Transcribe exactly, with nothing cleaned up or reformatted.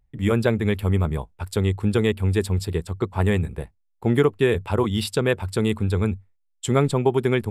위원장 등을 겸임하며 박정희 군정의 경제정책에 적극 관여했는데 공교롭게 바로 이 시점에 박정희 군정은 중앙정보부 등을